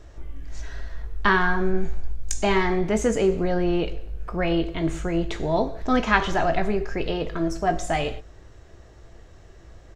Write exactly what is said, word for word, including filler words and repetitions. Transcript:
Um, and this is a really great and free tool. The only catch is that whatever you create on this website